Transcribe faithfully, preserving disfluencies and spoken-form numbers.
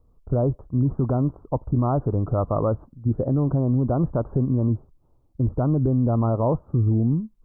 vielleicht nicht so ganz optimal für den Körper, aber es, die Veränderung kann ja nur dann stattfinden, wenn ich imstande bin, da mal rauszuzoomen